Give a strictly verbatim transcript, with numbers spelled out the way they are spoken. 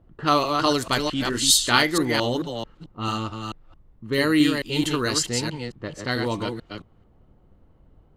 colors by Peter Steigerwald. Uh, very interesting that Steigerwald got